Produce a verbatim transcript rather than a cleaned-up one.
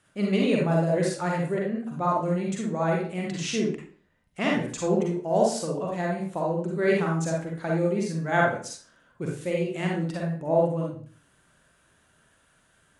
In many of my letters, I have written about learning to ride and to shoot, and have told you also of having followed the greyhounds after coyotes and rabbits with Fay and Lieutenant Baldwin.